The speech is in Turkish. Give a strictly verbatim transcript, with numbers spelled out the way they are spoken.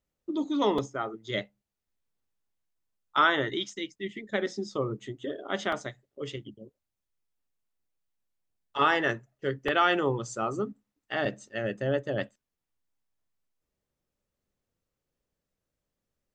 dokuz olması lazım C. Aynen. X eksi üçün karesini sordum çünkü. Açarsak o şekilde. Aynen. Kökleri aynı olması lazım. Evet. Evet. Evet. Evet.